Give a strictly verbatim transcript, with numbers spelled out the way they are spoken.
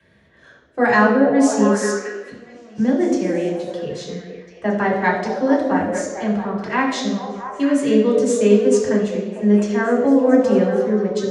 For Albert receives military education, that by practical advice and prompt action, he was able to save his country in the terrible ordeal through which it